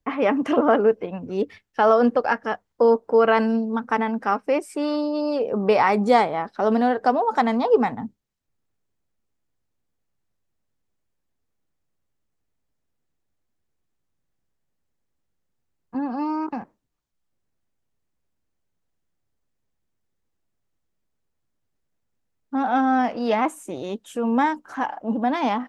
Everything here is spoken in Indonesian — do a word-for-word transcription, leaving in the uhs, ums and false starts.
Ah, yang terlalu tinggi. Kalau untuk aka- ukuran makanan kafe sih B aja ya. Kalau menurut kamu makanannya gimana? Mm-mm. Heeh, iya sih, cuma ka- gimana ya?